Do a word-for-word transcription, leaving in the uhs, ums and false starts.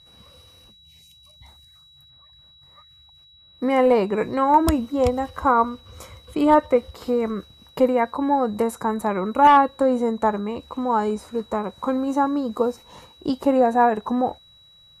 Me alegro. No, muy bien acá. Fíjate que quería como descansar un rato y sentarme como a disfrutar con mis amigos y quería saber cómo